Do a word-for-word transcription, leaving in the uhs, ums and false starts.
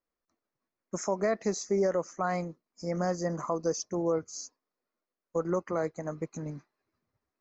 To forget his fear of flying, he imagined how the stewards would look like in a bikini.